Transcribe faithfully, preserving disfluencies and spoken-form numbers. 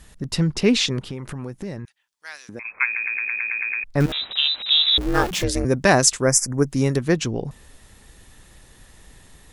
The temptation came from within, rather than and not choosing the best rested with the individual.